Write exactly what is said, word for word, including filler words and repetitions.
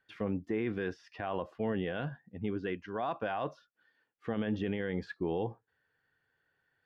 from Davis, California, and he was a dropout from engineering school.